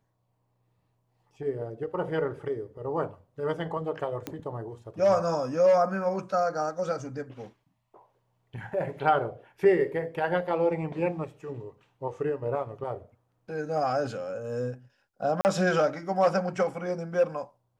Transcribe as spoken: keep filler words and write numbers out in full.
Sí, eh, yo prefiero el frío, pero bueno, de vez en cuando el calorcito me gusta Yo también. no, yo a mí me gusta cada cosa en su tiempo. Claro, sí, que, que haga calor en invierno es chungo, o frío en verano, claro. Sí, no, eso. eh. Además, eso, aquí como hace mucho frío en invierno.